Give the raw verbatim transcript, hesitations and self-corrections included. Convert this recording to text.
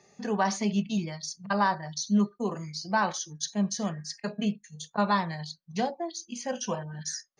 trobar seguidilles, balades, nocturns, valsos, cançons, capritxos, pavanes, jotes i sarsueles.